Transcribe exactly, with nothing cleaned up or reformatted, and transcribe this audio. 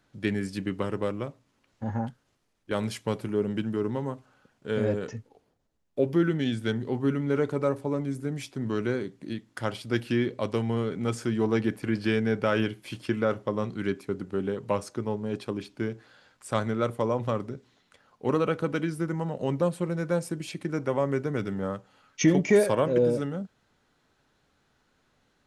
denizci bir barbarla. Aha, Yanlış mı hatırlıyorum bilmiyorum ama e, evet. o bölümü izlem o bölümlere kadar falan izlemiştim, böyle e, karşıdaki adamı nasıl yola getireceğine dair fikirler falan üretiyordu, böyle baskın olmaya çalıştığı sahneler falan vardı. Oralara kadar izledim ama ondan sonra nedense bir şekilde devam edemedim ya. Çok Çünkü saran bir dizi mi?